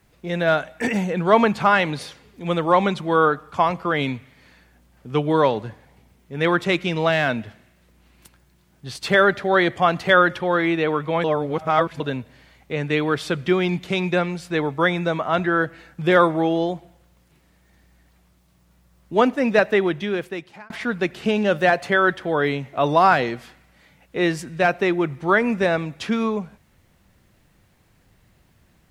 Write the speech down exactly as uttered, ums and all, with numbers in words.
In uh, in Roman times, when the Romans were conquering the world, and they were taking land, just territory upon territory, they were going over with powerful, and and they were subduing kingdoms. They were bringing them under their rule. One thing that they would do if they captured the king of that territory alive is that they would bring them to